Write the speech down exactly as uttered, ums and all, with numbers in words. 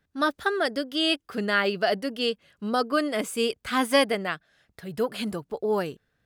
ꯃꯐꯝ ꯑꯗꯨꯒꯤ ꯈꯨꯠꯅꯥꯏꯕ ꯑꯗꯨꯒꯤ ꯃꯒꯨꯟ ꯑꯁꯤ ꯊꯥꯖꯗꯅ ꯊꯣꯏꯗꯣꯛ ꯍꯦꯟꯗꯣꯛꯄ ꯑꯣꯏ꯫